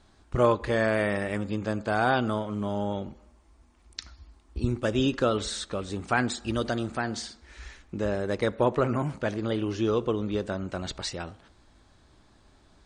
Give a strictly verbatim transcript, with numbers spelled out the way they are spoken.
però que hem d'intentar no, no impedir que els, que els infants, i no tan infants d'aquest poble, no, perdin la il·lusió per un dia tan, tan especial.